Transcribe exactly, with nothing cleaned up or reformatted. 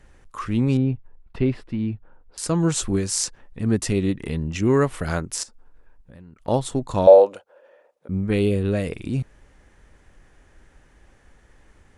Creamy, tasty, summer Swiss imitated in Jura, France, and also called Bailet.